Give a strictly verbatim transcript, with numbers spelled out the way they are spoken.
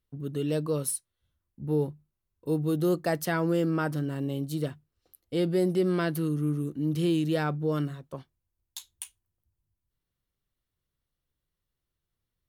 obodo Lagos bụ obodo kacha nwee mmadụ na Naịjirịa, ebe ndị mmadụ ruru nde iri abụọ na atọ.